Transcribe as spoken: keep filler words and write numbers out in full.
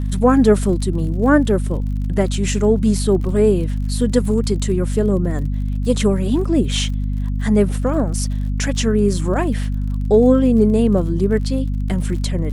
It's wonderful to me, wonderful, that you should all be so brave, so devoted to your fellow men. Yet you're English, and in France, treachery is rife, all in the name of liberty and fraternity.